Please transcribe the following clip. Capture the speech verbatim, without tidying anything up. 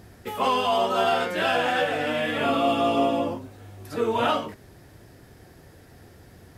For the day, oh, to welcome.